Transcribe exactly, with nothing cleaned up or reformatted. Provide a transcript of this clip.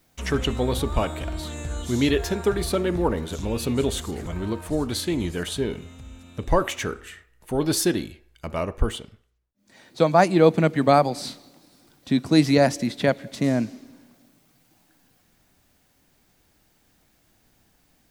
Church of Melissa podcast. We meet at ten thirty Sunday mornings at Melissa Middle School, and we look forward to seeing you there soon. The Parks Church, for the city, about a person. So I invite you to open up your Bibles to Ecclesiastes chapter ten.